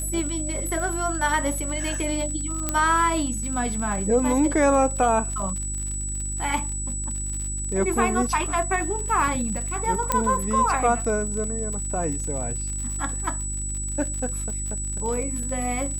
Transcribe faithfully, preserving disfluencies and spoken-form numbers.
Simone, você não viu nada. Simone é inteligente demais. Demais, demais. Eu nunca ia notar. É. Eu Ele vai notar vinte... e vai perguntar ainda. Cadê as outras duas cordas? Com vinte e quatro anos eu não ia notar isso, eu acho. Pois é.